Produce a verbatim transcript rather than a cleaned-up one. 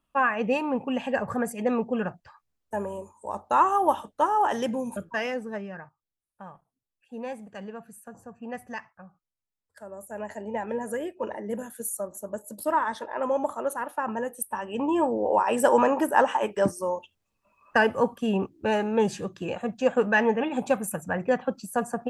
عيدان من كل حاجه او خمس عيدان من كل ربطه. تمام، واقطعها واحطها واقلبهم في بعض. قطعيه صغيره. اه. في ناس بتقلبها في الصلصه وفي ناس لا. خلاص انا خليني اعملها زيك ونقلبها في الصلصه، بس بسرعه عشان انا ماما خلاص عارفه عماله تستعجلني و- وعايزه اقوم انجز الحق الجزار. طيب اوكي، م- ماشي اوكي، حطي حط- بعد ما تعملي حطيها في الصلصه، بعد كده تحطي الصلصه